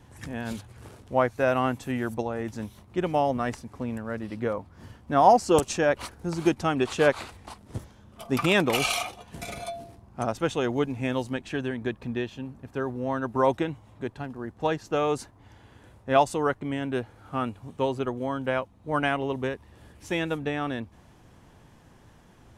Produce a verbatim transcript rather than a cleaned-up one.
and wipe that onto your blades and get them all nice and clean and ready to go. Now also check, this is a good time to check the handles, uh, especially our wooden handles. Make sure they're in good condition. If they're worn or broken, good time to replace those. They also recommend to, on those that are worn out, worn out a little bit, sand them down and